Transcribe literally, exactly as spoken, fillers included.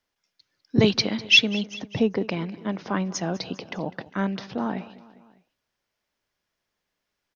Later, she meets the pig again and finds out he can talk and fly.